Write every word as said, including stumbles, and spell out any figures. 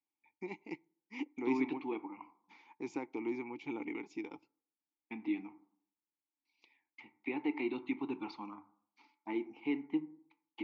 Lo hice mucho. Tu época. Exacto, lo hice mucho en la universidad. Entiendo. Fíjate que hay dos tipos de personas. Hay gente